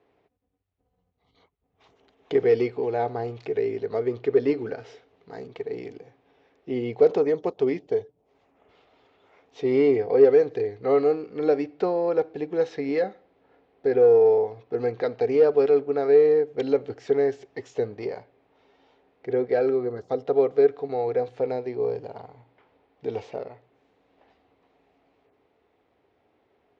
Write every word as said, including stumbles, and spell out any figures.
Qué película más increíble, más bien qué películas más increíbles. ¿Y cuánto tiempo estuviste? Sí, obviamente. No, no, no la he visto las películas seguidas, pero, pero me encantaría poder alguna vez ver las versiones extendidas. Creo que algo que me falta por ver como gran fanático de la, de la saga.